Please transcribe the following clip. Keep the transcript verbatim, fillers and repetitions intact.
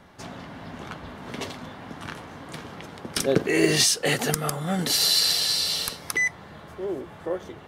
That is at the moment. Oh, crikey.